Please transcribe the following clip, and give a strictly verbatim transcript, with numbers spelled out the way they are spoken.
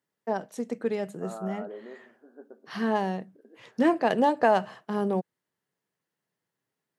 が、ついてくるやつですああ、あね。れね。はい。なんかなんか、あの